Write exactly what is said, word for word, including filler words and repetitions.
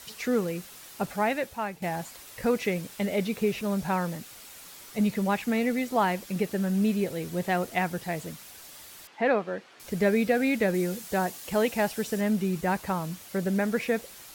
Truly, a private podcast, coaching, and educational empowerment. And you can watch my interviews live and get them immediately without advertising. Head over to w w w dot kelly casperson m d dot com for the membership